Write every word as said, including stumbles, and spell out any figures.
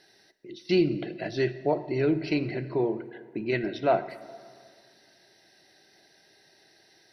It seemed as if what the old king had called beginner's luck